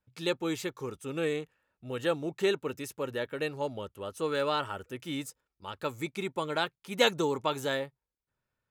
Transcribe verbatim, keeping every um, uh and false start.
इतले पयशे खर्चूनय म्हज्या मुखेल प्रतिस्पर्ध्याकडेन हो म्हत्वाचो वेव्हार हारतकीच म्हाका विक्री पंगडाक कित्याक दवरपाक जाय?